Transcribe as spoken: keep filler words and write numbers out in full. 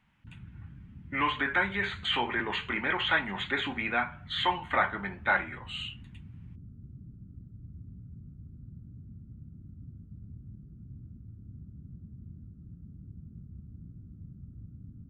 Los detalles sobre los primeros años de su vida son fragmentarios.